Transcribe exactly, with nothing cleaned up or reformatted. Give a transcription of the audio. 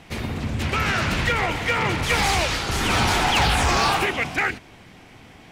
Go, go, go! Keep attention!